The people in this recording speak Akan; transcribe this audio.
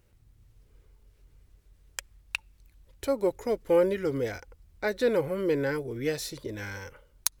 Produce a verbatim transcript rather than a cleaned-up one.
Togo Kropon ne Lomé agye ne ho menaa wɔ wiase nyinaa.